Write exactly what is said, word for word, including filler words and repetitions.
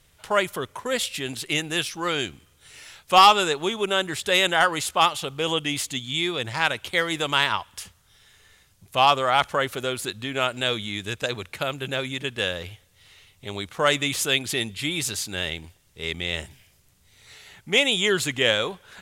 Pray for Christians in this room. Father, that we would understand our responsibilities to you and how to carry them out. Father, I pray for those that do not know you, that they would come to know you today. And we pray these things in Jesus' name. Amen. Many years ago,